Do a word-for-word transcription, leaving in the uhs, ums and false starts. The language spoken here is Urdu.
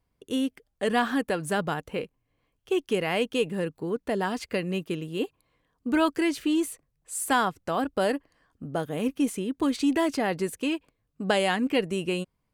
ایک راحت افزا بات ہے کہ کرایے کے گھر کو تلاش کرنے کے لیے بروکریج فیس صاف طور پر بغیر کسی پوشیدہ چارجز کے بیان کر دی گئیں۔